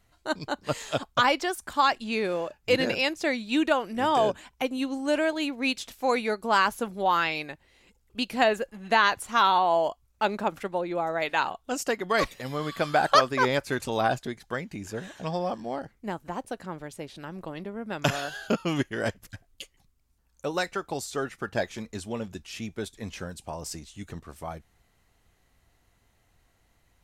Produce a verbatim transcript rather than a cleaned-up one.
I just caught you in an answer you don't know, you and you literally reached for your glass of wine because that's how uncomfortable you are right now. Let's take a break. And when we come back, I'll have the answer to last week's brain teaser and a whole lot more. Now, that's a conversation I'm going to remember. We'll be right back. Electrical surge protection is one of the cheapest insurance policies you can provide.